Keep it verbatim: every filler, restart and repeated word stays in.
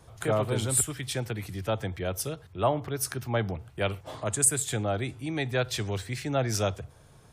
că avem suficientă lichiditate în piață la un preț cât mai bun. Iar aceste scenarii, imediat ce vor fi finalizate